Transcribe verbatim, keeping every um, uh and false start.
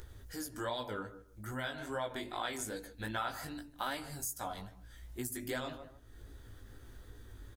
His brother, Grand Rabbi Isaac Menachem Eichenstein, is the Gallant